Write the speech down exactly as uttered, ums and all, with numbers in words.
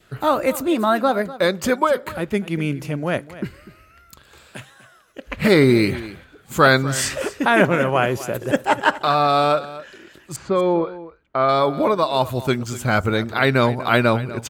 Oh, it's me, Molly Glover. And Tim Wick. I think you mean Tim Wick. Hey, friends. I don't know why I said that. Uh, so, uh, one of the awful things that's happening, I know, I know, it's